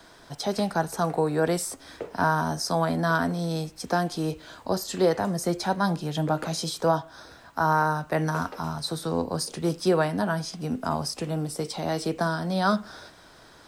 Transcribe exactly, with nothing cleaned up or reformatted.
차진 가르상고 요레스 아 소에나 아니 지단기 오스트레일리아 담세 차단기 rem바 카시시도 아 베나 아 소소 오스트레일리아 지와이나 랑시기 오스트레일리아 메세 차야지다 아니야